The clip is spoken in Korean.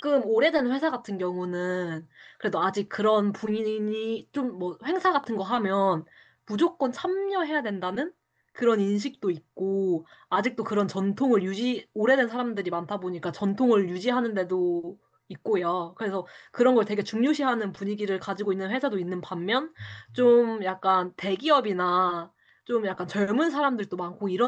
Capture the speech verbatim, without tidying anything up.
쪼끔 오래된 회사 같은 경우는 그래도 아직 그런 분위니 좀 뭐 행사 같은 거 하면 무조건 참여해야 된다는 그런 인식도 있고 아직도 그런 전통을 유지 오래된 사람들이 많다 보니까 전통을 유지하는 데도 있고요. 그래서 그런 걸 되게 중요시하는 분위기를 가지고 있는 회사도 있는 반면 좀 약간 대기업이나 좀 약간 젊은 사람들도 많고 이런